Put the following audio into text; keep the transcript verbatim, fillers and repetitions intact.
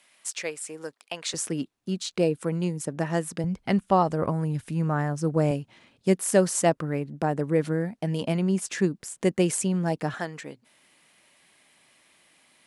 Tracy looked anxiously each day for news of the husband and father only a few miles away, yet so separated by the river and the enemy's troops that they seemed like a hundred.